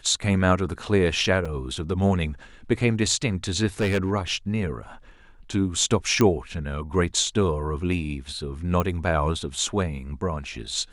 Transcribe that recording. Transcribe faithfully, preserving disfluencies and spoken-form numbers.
shapes came out of the clear shadows of the morning, became distinct as if they had rushed nearer, to stop short in a great stir of leaves, of nodding boughs, of swaying branches.